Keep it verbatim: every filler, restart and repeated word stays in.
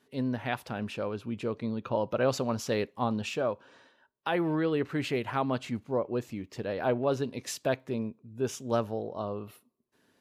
in the halftime show, as we jokingly call it, but I also want to say it on the show. I really appreciate how much you brought with you today. I wasn't expecting this level of